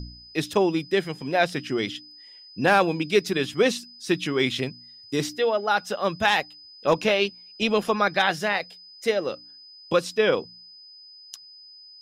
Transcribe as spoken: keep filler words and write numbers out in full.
is totally different from that situation. Now, when we get to this risk situation, there's still a lot to unpack, okay? Even for my guy, Zach Taylor. But still,